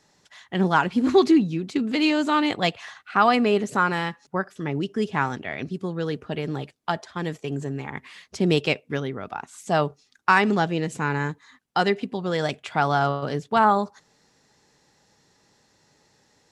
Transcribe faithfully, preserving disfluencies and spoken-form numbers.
And a lot of people will do YouTube videos on it, like how I made Asana work for my weekly calendar. And people really put in like a ton of things in there to make it really robust. So I'm loving Asana. Other people really like Trello as well.